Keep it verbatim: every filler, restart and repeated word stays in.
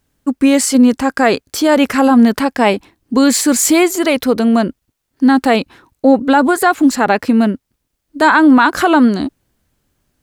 U P S सिनि थाखाय थियारि खालामनो थाखाय बोसोरसे जिरायथ'दोंमोन, नाथाय अब्लाबो जाफुंसाराखैमोन। दा आं मा खालामनो?